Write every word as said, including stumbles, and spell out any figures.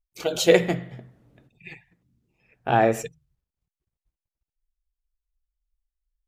OK. Ah, c'est